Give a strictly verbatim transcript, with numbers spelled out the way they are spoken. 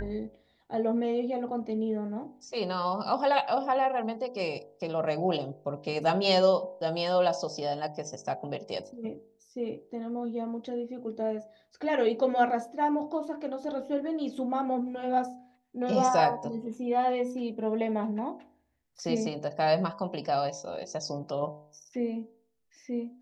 a los medios y a los contenidos, ¿no? Sí, no, ojalá, ojalá realmente que, que lo regulen, porque da miedo, da miedo la sociedad en la que se está convirtiendo. Sí, sí, tenemos ya muchas dificultades. Claro, y como arrastramos cosas que no se resuelven y sumamos nuevas, nuevas Exacto. necesidades y problemas, ¿no? Sí, sí, Sí, entonces cada vez más complicado eso, ese asunto. sí, sí.